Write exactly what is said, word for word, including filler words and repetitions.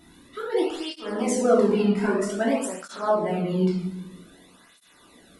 How many people in this world are being coaxed when it's a club they need?